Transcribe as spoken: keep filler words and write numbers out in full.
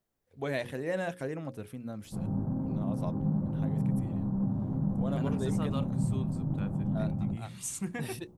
بقى خلينا خلينا معترفين انها مش سهله، وانها اصعب من من حاجات كتير يعني. وانا انا برضه حاسسها يمكن دارك سولز بتاعت الاند جيمز.